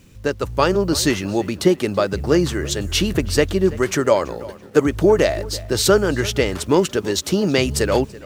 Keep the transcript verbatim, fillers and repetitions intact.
that the final decision will be taken by the Glazers and Chief Executive Richard Arnold. The report adds, the Sun understands most of his teammates at O T